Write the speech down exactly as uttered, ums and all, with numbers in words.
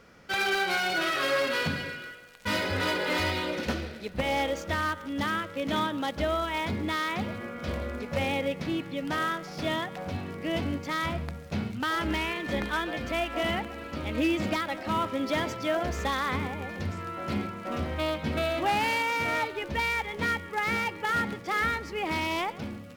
You better stop knocking on my door at night. You better keep your mouth shut, good and tight. My man's an undertaker, and he's got a coffin just your size. Well, you better not brag about the times we had.